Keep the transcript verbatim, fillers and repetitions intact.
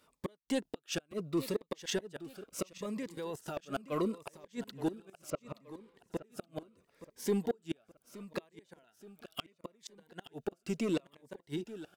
प्रत्येक पक्षाने दुसऱ्या पक्षाच्या संबंधित व्यवस्थापनाकडून आयोजित गोल सभा, परिसंवाद, सिम्पोजिया, कार्यशाळा आणि परिषदांना उपस्थिती लावण्यासाठी